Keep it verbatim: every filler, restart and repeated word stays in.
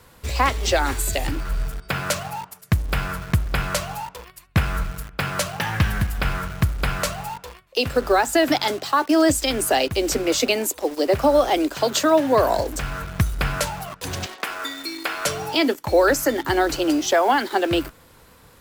Pat Johnston. A progressive and populist insight into Michigan's political and cultural world. And of course, an entertaining show on how to make